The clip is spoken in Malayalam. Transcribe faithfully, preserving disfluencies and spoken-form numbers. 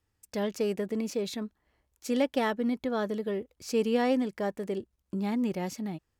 ഇൻസ്റ്റാൾ ചെയ്തതിന് ശേഷം ചില കാബിനറ്റ് വാതിലുകൾ ശരിയായി നിൽക്കാത്തതിൽ ഞാൻ നിരാശനായി.